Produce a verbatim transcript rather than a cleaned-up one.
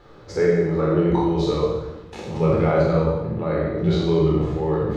Stadium was like really cool, so let the guys know like just a little bit before.